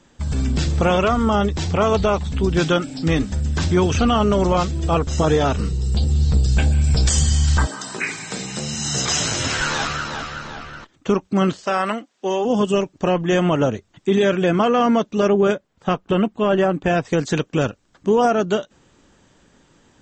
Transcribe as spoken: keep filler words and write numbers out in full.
Programmany Praga'daki studiýadan men Ýogşan Annurwan alyp barýaryn. Türkmenistanyň owy huzurlyk problemalary, ilerleme alamatlary we taklanyp galýan päsgelçilikler. Bu arada